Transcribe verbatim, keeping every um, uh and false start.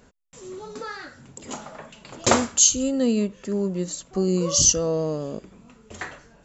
включи на ютубе вспыша